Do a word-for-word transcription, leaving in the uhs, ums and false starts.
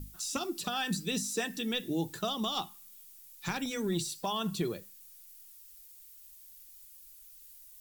sometimes this sentiment will come up. How do you respond to it?